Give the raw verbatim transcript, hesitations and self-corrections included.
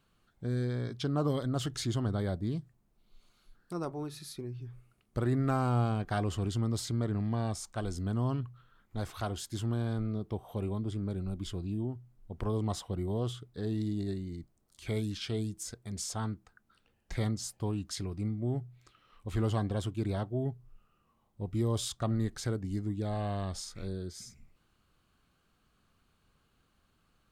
Ε, και να, το, να σου εξηγήσω μετά γιατί. Να τα πούμε στη συνέχεια. Πριν να καλωσορίσουμε τον σημερινό μας καλεσμένο, να ευχαριστήσουμε τον χορηγό του σημερινού επεισοδίου. Ο πρώτος μας χορηγός, έι κέι Shades and Sand Tents στο Ιξιλοτύμπου, ο φίλος ο Ανδρέας ο Κυριάκου, ο οποίος κάνει εξαιρετική δουλειά ε,